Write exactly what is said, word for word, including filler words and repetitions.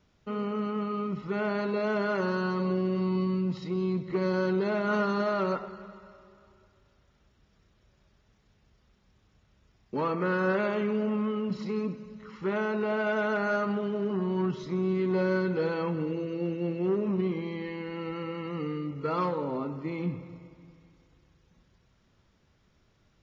فلا ممسك لها وما يمسك فلا مرسل له من بعده